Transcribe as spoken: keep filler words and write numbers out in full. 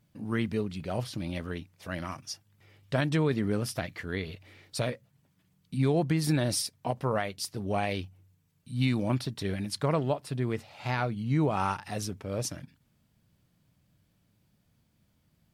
rebuild your golf swing every three months. Don't do it with your real estate career. So your business operates the way you want it to, and it's got a lot to do with how you are as a person.